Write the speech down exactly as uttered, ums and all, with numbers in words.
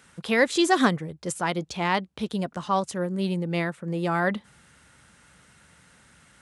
Don't care if she's a hundred, decided Tad, picking up the halter and leading the mare from the yard.